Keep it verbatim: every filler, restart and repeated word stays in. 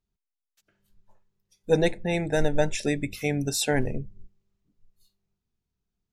The nickname then eventually became the surname.